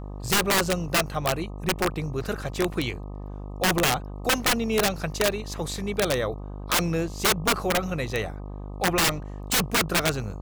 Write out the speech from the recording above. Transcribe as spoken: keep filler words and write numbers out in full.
जेब्ला जों दानथामारि रिपर्टिं बोथोर खाथियाव फैयो, अब्ला कम्पानिनि रांखान्थियारि सावस्रिनि बेलायाव आंनो जेबो खौरां होनाय जाया, अब्ला आं जोबोद रागा जोङो।